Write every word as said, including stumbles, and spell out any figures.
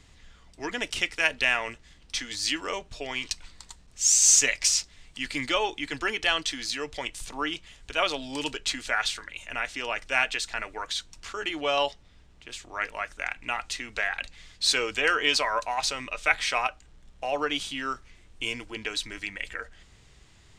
we're going to kick that down to zero point six. You can go, you can bring it down to zero point three, but that was a little bit too fast for me, and I feel like that just kind of works pretty well, just right like that. Not too bad. So there is our awesome effect shot already here in Windows Movie Maker.